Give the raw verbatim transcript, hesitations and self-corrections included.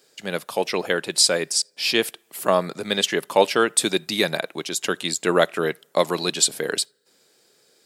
of cultural heritage sites shift from the Ministry of Culture to the Diyanet, which is Turkey's Directorate of Religious Affairs.